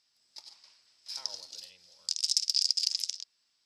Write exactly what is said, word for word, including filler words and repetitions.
power weapon anymore.